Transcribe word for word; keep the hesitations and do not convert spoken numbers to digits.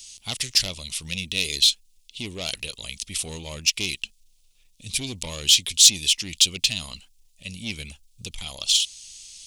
After traveling for many days, he arrived at length before a large gate, and through the bars he could see the streets of a town, and even the palace.